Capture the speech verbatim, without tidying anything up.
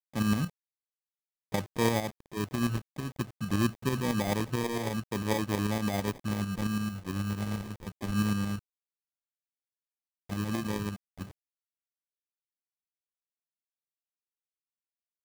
हमने सबको आप देख भी सकते हो कि दूध से जो बारिश है, हम फुटबॉल खेल रहे हैं बारिश में, एकदम घूम रहे हैं पानी में, अलग ही लेवल